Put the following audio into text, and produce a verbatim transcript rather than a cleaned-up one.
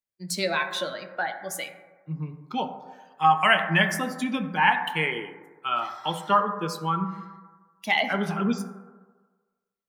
too, actually, but we'll see. Mm-hmm. Cool. Um, all right, next let's do the Bat Cave. Uh, I'll start with this one. Okay. I was I was